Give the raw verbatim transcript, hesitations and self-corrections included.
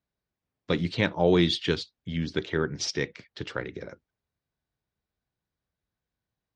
but you can't always just use the carrot and stick to try to get it.